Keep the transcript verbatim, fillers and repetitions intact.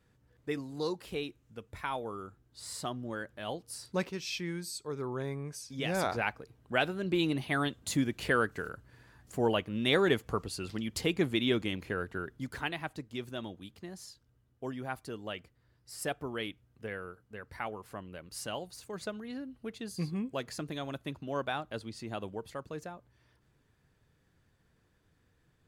They locate the power somewhere else. Like his shoes or the rings. Yes, yeah. exactly. Rather than being inherent to the character for like narrative purposes, when you take a video game character, you kind of have to give them a weakness, or you have to like separate their their power from themselves for some reason, which is mm-hmm. like something I want to think more about as we see how the Warp Star plays out.